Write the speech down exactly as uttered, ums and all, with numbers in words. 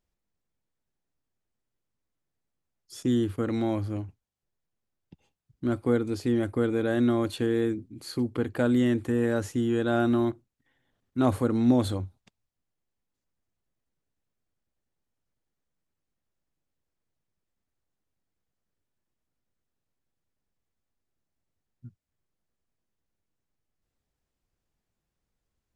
Sí, fue hermoso. Me acuerdo, sí, me acuerdo, era de noche, súper caliente, así verano. No, fue hermoso.